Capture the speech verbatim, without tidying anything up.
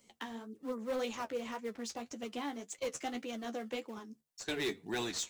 um, we're really happy to have your perspective again. It's it's going to be another big one. It's going to be a really